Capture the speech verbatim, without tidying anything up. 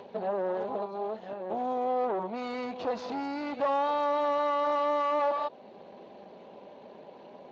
می کشید